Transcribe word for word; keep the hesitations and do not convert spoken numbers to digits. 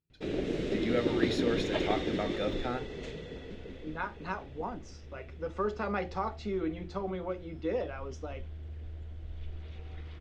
Did you have a resource that talked about GovCon? Not not once. Like the first time I talked to you and you told me what you did, I was like,